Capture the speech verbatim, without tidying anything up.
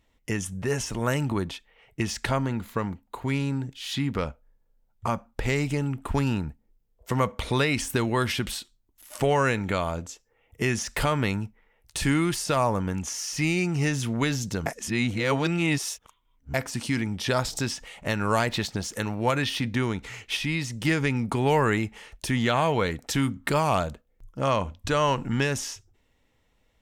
is this language is coming from Queen Sheba, a pagan queen from a place that worships foreign gods, is coming to Solomon, seeing his wisdom, executing justice and righteousness. And what is she doing? She's giving glory to Yahweh, to God. Oh, don't miss